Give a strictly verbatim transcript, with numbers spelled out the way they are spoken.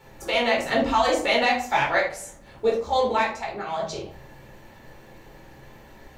spandex and polyspandex fabrics with cold black technology.